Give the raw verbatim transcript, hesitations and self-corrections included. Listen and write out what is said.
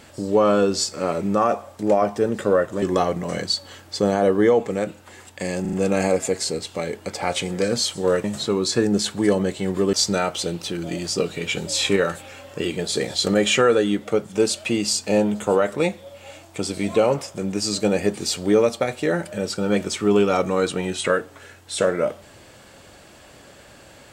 was uh, not locked in correctly. Loud noise. So then I had to reopen it, and then I had to fix this by attaching this where it, so it was hitting this wheel, making really snaps into these locations here that you can see. So make sure that you put this piece in correctly, because if you don't, then this is going to hit this wheel that's back here, and it's going to make this really loud noise when you start start it up.